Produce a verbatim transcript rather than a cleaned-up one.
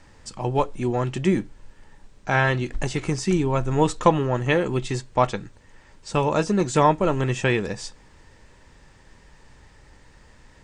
or what you want to do. And you, as you can see, you have the most common one here, which is button. So as an example, I'm going to show you this.